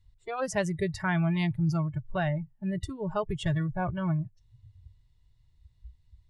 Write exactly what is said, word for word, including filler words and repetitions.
She always has a good time when Nan comes over to play, and the two will help each other without knowing it.